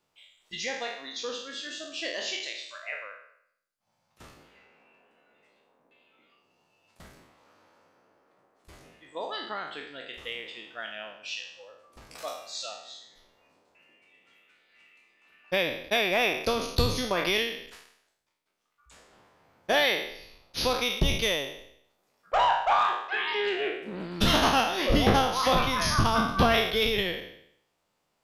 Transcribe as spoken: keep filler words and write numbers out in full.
Did you have like resource boost or some shit? That shit takes forever. Evolving Prime took like a day or two to grind out and shit for it. Fucking sucks. Hey, hey, hey! Don't, don't shoot my kid! Hey! Fucking dickhead! He got fucking stomped by a gator!